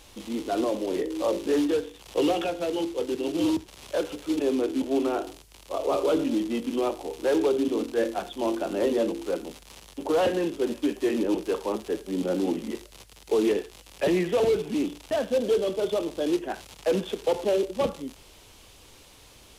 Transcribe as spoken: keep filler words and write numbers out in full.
di na no mo ye obvious omankasa no ode no hu etutu na ma bi hu na wa jini bi bi no akọ na everybody know say asmo ka na enye no kra no nkura ne mfanife enye with the concept ni na no ye oh yes and he's always been that's the no person of Seneca and upon what he